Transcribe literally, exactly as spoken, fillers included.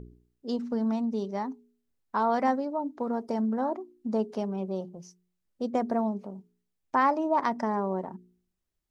y fui mendiga. Ahora vivo en puro temblor de que me dejes. Y te pregunto, pálida a cada hora,